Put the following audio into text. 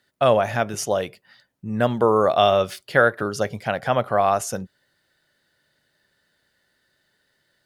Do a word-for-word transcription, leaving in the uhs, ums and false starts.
oh, I have this like number of characters I can kind of come across, and